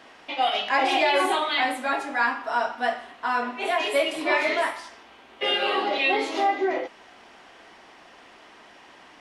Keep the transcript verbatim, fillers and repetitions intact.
Actually, I was, I was about to wrap up, but um, yeah, thank you very much.